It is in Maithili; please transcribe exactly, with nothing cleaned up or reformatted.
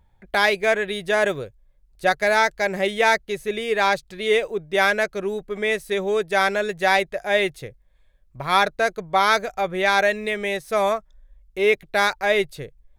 टाइगर रिजर्व, जकरा कन्हैया किसली राष्ट्रीय उद्यानक रूपमे सेहो जानल जाइत अछि, भारतक बाघ अभयारण्यमे सँ एक टा अछि।